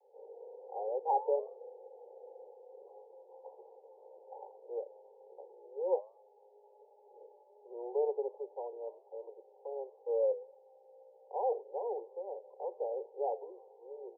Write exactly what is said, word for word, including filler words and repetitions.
Alright, hop in. Do it. Do it. A little bit of push on you, and we can transfer it. Oh, no, we can't. Okay, yeah, we need